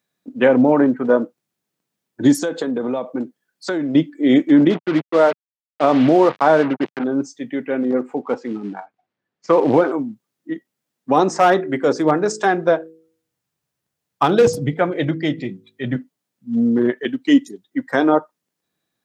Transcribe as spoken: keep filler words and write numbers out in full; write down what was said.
They are more into the research and development. So you need, you need to require a more higher education institute, and you're focusing on that. So when, one side, because you understand that unless you become educated, edu, educated, you cannot